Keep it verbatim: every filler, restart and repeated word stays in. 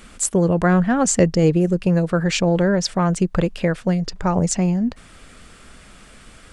"It's the little brown house," said Davy, looking over her shoulder as Phronsie put it carefully into Polly's hand.